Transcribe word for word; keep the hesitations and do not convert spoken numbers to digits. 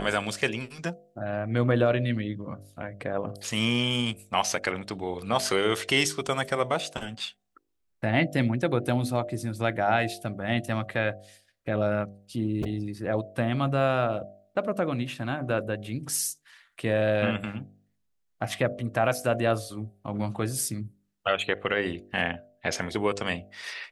Mas a música é linda. É, Meu Melhor Inimigo, aquela. Sim, nossa, aquela é muito boa. Nossa, eu fiquei escutando aquela bastante. Tem, tem muita boa. Tem uns rockzinhos legais também. Tem uma que é aquela que é o tema da, da protagonista, né? Da, da Jinx, que é, Uhum. acho que é Pintar a Cidade de Azul, alguma coisa assim. Eu acho que é por aí. É, essa é muito boa também.